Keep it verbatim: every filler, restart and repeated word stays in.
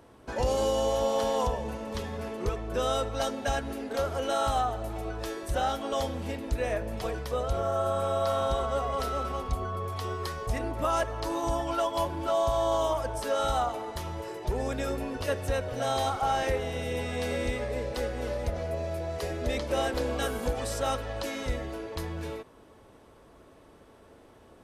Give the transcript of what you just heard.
Ô ước tơ lăng đan rỡ la sang long hin rem vậy vơ tin phát buông long om no cha unum ka chet la ai mi kan nan hu sak